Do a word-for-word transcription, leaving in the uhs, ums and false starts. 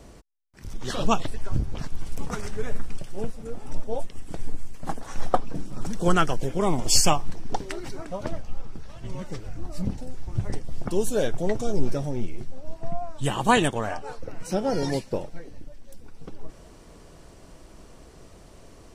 やばい。これなんかここらの下。どうする？この影にいた方がいい？やばいねこれ。下がるもっと。